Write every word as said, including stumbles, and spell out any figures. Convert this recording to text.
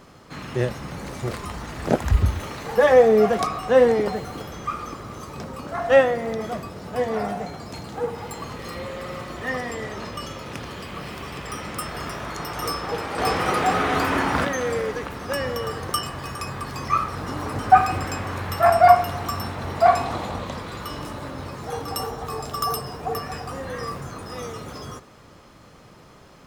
예. 네, 네, 네, 네. 네, 네, 네, 네.